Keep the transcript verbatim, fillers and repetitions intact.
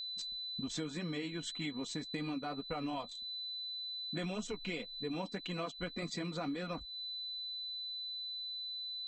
dos seus e-mails que vocês têm mandado para nós. Demonstra o quê? Demonstra que nós pertencemos à mesma